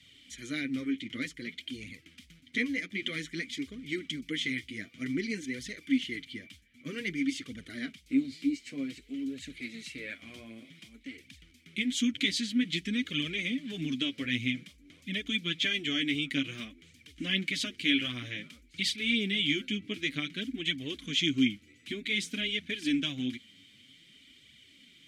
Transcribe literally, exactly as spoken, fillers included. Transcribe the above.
हजार novelty toys collect किए हैं। टिम ने अपनी टॉयज कलेक्शन को यूट्यूब पर शेयर किया और मिलियंस ने उसे अप्रिशिएट किया। उन्होंने बीबीसी को बताया, इन सूट केसेस में जितने खिलौने हैं वो मुर्दा पड़े हैं। इन्हें कोई बच्चा एंजॉय नहीं कर रहा, ना इनके साथ खेल रहा है, इसलिए इन्हें यूट्यूब पर दिखाकर मुझे बहुत खुशी हुई क्योंकि इस तरह ये फिर जिंदा हो गए।